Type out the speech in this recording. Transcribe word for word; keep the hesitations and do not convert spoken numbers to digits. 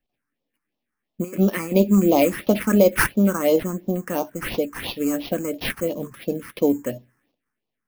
Neben einigen leichter verletzten Reisenden gab es sechs Schwerverletzte und fünf Tote.